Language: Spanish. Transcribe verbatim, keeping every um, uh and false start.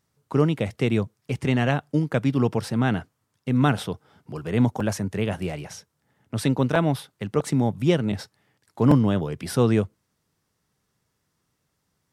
Crónica Estéreo estrenará un capítulo por semana. En marzo volveremos con las entregas diarias. Nos encontramos el próximo viernes con un nuevo episodio.